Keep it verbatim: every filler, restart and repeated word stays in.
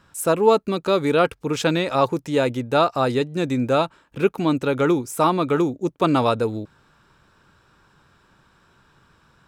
ಸರ್ವಾತ್ಮಕ ವಿರಾಟ್ ಪುರುಷನೇ ಆಹುತಿಯಾಗಿದ್ದ ಆ ಯಜ್ಞದಿಂದ ಋಕ್ ಮಂತ್ರಗಳೂ ಸಾಮಗಳೂ ಉತ್ಪನ್ನವಾದವು.